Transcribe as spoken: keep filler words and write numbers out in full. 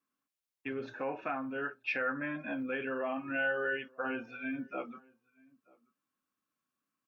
He was co-founder, chairman, and later honorary president of the